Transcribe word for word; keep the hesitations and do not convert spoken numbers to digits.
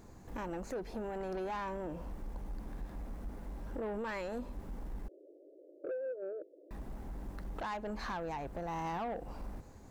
อ่านหนังสือพิมพ์วันนี้หรือยังรู้ไหมกลายเป็นข่าวใหญ่ไปแล้ว